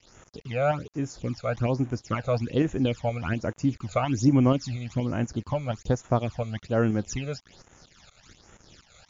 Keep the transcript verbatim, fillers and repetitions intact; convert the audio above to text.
Er ist von zweitausend bis zweitausendelf in der Formel eins aktiv gefahren, ist siebenundneunzig in die Formel eins gekommen als Testfahrer von McLaren Mercedes.